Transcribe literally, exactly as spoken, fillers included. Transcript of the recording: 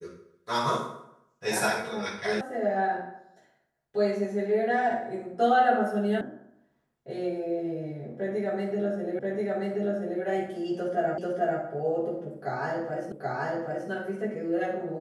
Ajá, exacto, en la calle. O sea, pues se celebra en toda la Amazonía, eh, prácticamente lo celebra, prácticamente lo celebra Iquitos, Tarapoto, Tarapoto, Pucallpa, es, Pucallpa, es una fiesta que dura como